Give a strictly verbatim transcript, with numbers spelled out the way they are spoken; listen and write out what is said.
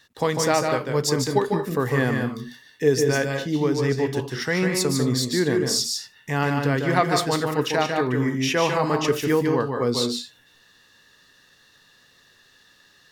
points out that what's important for him is that he was able to train so many students. And uh, you have this wonderful chapter where you show how much of field work was